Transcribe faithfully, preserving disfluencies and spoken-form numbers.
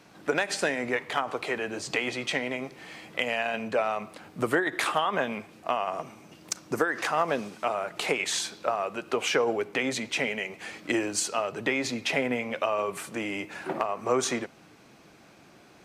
The next thing that get complicated is daisy chaining, and um, the very common uh, the very common uh, case uh, that they'll show with daisy chaining is uh, the daisy chaining of the uh, MOSI